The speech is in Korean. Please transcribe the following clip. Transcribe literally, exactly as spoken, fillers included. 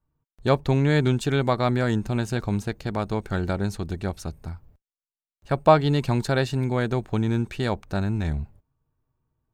옆 동료의 눈치를 봐가며 인터넷을 검색해봐도 별다른 소득이 없었다. 협박이니 경찰에 신고해도 본인은 피해 없다는 내용.